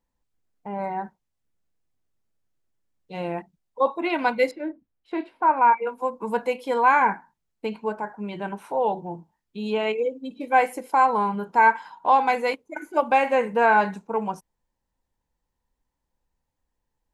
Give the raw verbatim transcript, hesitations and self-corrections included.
É, é. Ô, prima, deixa eu, deixa eu te falar, eu vou, eu vou ter que ir lá, tem que botar comida no fogo, e aí a gente vai se falando, tá? Ó, mas aí se eu souber da, da- de promoção,